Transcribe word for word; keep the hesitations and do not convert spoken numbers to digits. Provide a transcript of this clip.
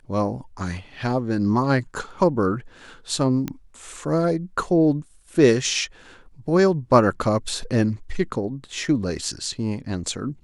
Well, I have in my cupboard some fried cold fish, boiled buttercups, and pickled shoelaces, he answered.